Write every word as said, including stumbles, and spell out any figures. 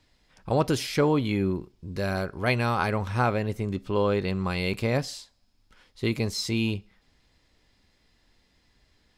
I want to show you that right now I don't have anything deployed in my A K S. So you can see